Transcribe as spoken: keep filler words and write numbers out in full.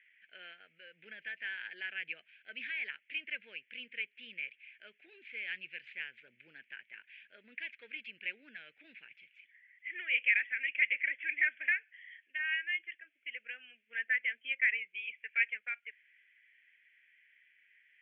Bunătatea la radio. Mihaela, printre voi, printre tineri, cum se aniversează bunătatea? Mâncați covrigi împreună? Cum faceți? Nu e chiar așa, nu e ca de Crăciun neapărat, dar noi încercăm să celebrăm bunătatea în fiecare zi, să facem fapte